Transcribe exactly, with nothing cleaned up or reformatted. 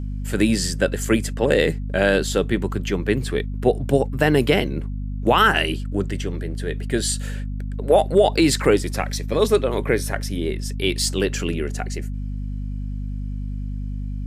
for these is that they're free to play, uh, so people could jump into it. But but then again, why would they jump into it? Because what what is Crazy Taxi? For those that don't know what Crazy Taxi is, it's literally you're a taxi